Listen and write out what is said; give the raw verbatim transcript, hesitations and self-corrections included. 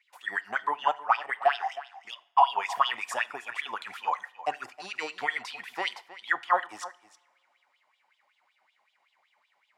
For your number one wire wire, you'll always find exactly what you're looking for. And with eBay Guaranteed Fit, your part is